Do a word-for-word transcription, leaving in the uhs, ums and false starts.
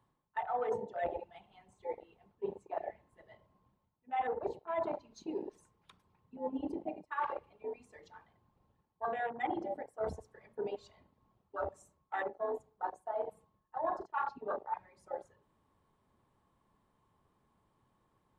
I always enjoy getting my hands dirty and putting together an exhibit. No matter which project you choose, you will need to pick a topic and do research on it. While there are many different sources for information, books, articles, websites, I want to talk to you about primary sources.